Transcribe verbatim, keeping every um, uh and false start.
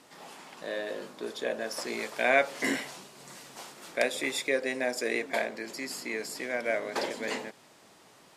دو جلسه قبل تشریح کرده نظریه پردازی سیاسی و روابط بین